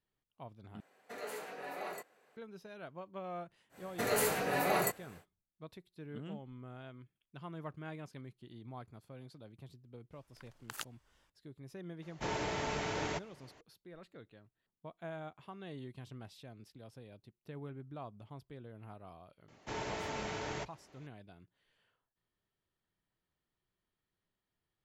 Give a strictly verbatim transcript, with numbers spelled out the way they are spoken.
av den här. Jag glömde säga det. Vad, vad, ja, jag, vad tyckte du mm. om... Um, han har ju varit med ganska mycket i marknadsföring och sådär. Vi kanske inte behöver prata så jättemycket om skurken i sig, men vi kan prata om som spelar skurken. Och, uh, han är ju kanske mest känd, skulle jag säga. Typ There Will Be Blood. Han spelar ju den här uh, pastorn i den.